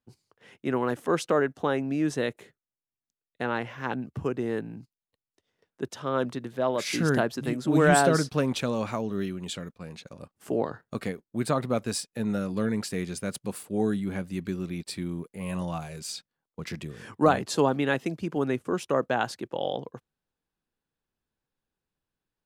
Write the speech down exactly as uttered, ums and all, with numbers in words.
you know, when I first started playing music and I hadn't put in the time to develop sure. these types of things. You, when Whereas, you started playing cello, how old were you when you started playing cello? Four. Okay. We talked about this in the learning stages. That's before you have the ability to analyze what you're doing. Right. right. So, I mean, I think people, when they first start basketball or